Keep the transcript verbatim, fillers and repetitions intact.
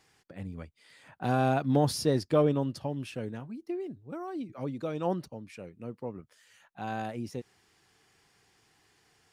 But anyway, uh, Moss says, going on Tom's show now. What are you doing? Where are you? Oh, you're going on Tom's show. No problem. Uh, he said,